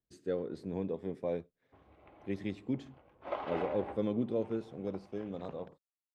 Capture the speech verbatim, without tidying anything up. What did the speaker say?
ist, der, ist ein Hund auf jeden Fall richtig, richtig gut. Also auch wenn man gut drauf ist, um Gottes Willen, man hat auch